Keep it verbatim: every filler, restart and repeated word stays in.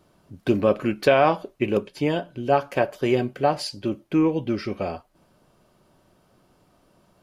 Deux mois plus tard, il obtient la quatrième place du Tour du Jura.